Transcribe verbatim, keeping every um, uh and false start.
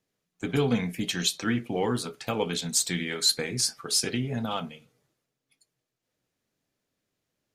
The building features three floors of television studio space for Citi and Omni.